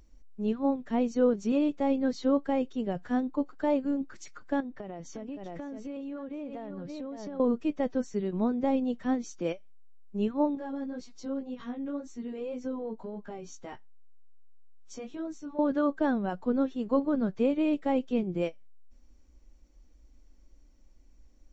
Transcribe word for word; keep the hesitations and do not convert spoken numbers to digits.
日本海上自衛隊の哨戒機が韓国海軍駆逐艦から射撃管制用レーダーの照射を受けたとする問題に関して、日本側の主張に反論する映像を公開した。チェヒョンス報道官はこの日午後の定例会見で、